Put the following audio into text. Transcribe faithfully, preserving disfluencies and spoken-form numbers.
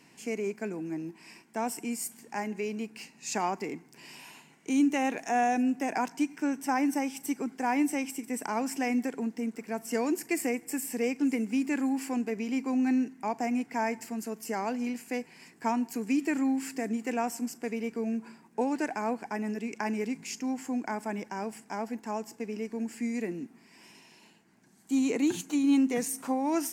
Regelungen. Das ist ein wenig schade. In der, ähm, der Artikel zweiundsechzig und dreiundsechzig des Ausländer- und Integrationsgesetzes regeln den Widerruf von Bewilligungen. Abhängigkeit von Sozialhilfe kann zu Widerruf der Niederlassungsbewilligung oder auch einen, eine Rückstufung auf eine auf Aufenthaltsbewilligung führen. Die Richtlinien des K O S